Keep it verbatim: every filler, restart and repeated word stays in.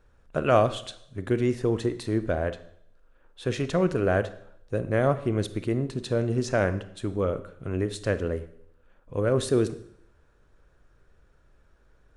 At last the goody thought it too bad, so she told the lad that now he must begin to turn his hand to work and live steadily, or else there was